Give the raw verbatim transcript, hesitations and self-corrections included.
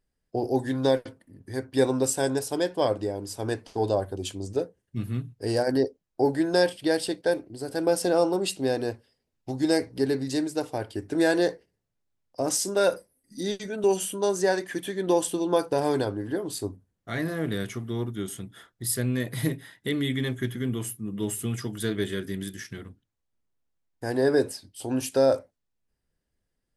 O, o günler hep yanımda senle Samet vardı yani. Samet de o da arkadaşımızdı. Hı hı. E yani o günler gerçekten zaten ben seni anlamıştım yani. Bugüne gelebileceğimizi de fark ettim. Yani aslında iyi gün dostundan ziyade kötü gün dostu bulmak daha önemli biliyor musun? Aynen öyle ya, çok doğru diyorsun. Biz seninle hem iyi gün hem kötü gün dost, dostluğunu çok güzel becerdiğimizi düşünüyorum. Yani evet sonuçta